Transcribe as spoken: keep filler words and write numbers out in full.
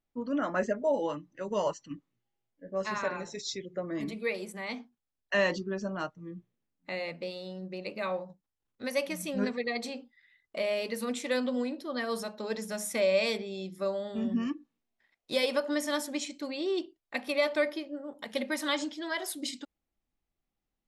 Tudo não, mas é boa. Eu gosto. Eu gosto de série A, nesse estilo a de também. Grace, né? É, de Grey's Anatomy. É bem, bem legal. Mas é que assim, na No- verdade, é, eles vão tirando muito, né, os atores da série, vão. Uhum. E aí vai começando a substituir aquele ator que. Aquele personagem que não era substituído.